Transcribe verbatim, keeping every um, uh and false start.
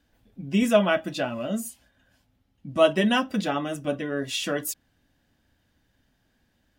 These are my pajamas, but they're not pajamas, but they're shirts.